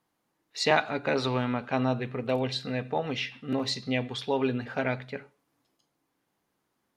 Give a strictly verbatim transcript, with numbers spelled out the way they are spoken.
Вся оказываемая Канадой продовольственная помощь носит необусловленный характер.